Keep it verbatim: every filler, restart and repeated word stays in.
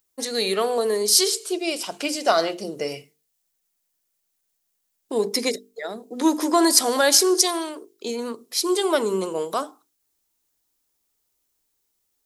지금 이런 거는 씨씨티비에 잡히지도 않을 텐데. 그럼 어떻게 잡냐? 뭐 그거는 정말 심증 임 심증만 있는 건가?